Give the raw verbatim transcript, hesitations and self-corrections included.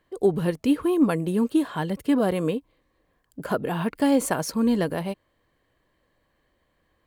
ابھرتی ہوئی منڈیوں کی حالت کے بارے میں گھبراہٹ کا احساس ہونے لگا ہے۔